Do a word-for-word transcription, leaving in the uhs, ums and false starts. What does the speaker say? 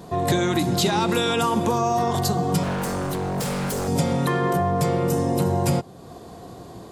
Que les câbles l'emportent.